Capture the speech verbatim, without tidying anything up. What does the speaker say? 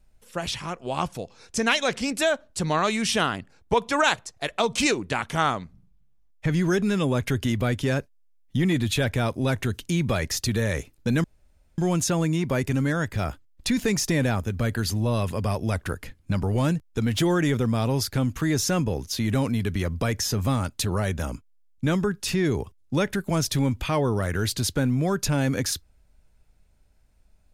fresh hot waffle. Tonight, La Quinta, tomorrow you shine. Book direct at L Q dot com. Have you ridden an electric e-bike yet? You need to check out Lectric E-Bikes today, the number one selling e-bike in America. Two things stand out that bikers love about Lectric. Number one, the majority of their models come pre-assembled, so you don't need to be a bike savant to ride them. Number two, Lectric wants to empower riders to spend more time exploring